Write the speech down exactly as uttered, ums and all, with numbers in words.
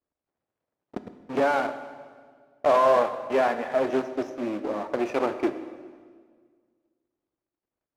يعني اه يعني حاجز تسديد اه حاجة شبه كده.